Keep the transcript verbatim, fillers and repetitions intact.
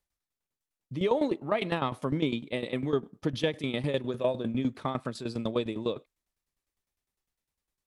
The only right now for me, and, and we're projecting ahead with all the new conferences and the way they look,